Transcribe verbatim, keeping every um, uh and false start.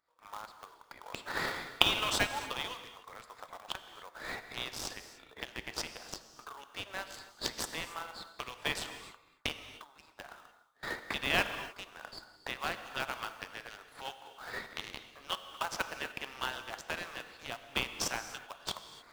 más productivos. Y lo segundo y último, con esto cerramos el libro, es el, el de que sigas rutinas, sistemas, procesos en tu vida. Crear rutinas te va a ayudar a mantener el foco. Eh, no vas a tener que malgastar energía pensando en cuáles son.